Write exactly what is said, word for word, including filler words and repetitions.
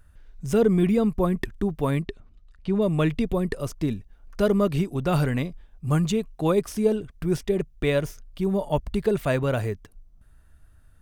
जर medium point two point किंवा multi point असतील तर मग ही उदाहरणे म्हणजे कोएक्सियल ट्विस्टेड पेयर्स किंवा ऑप्टिकल फायबर आहेत.